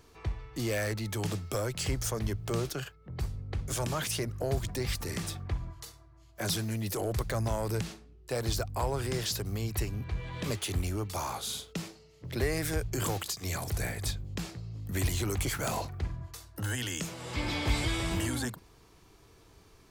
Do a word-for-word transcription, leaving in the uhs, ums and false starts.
Jij die door de buikgriep van je peuter vannacht geen oog dicht deed en ze nu niet open kan houden tijdens de allereerste meeting met je nieuwe baas. Het leven rokt niet altijd. Willy gelukkig wel. Willy. Music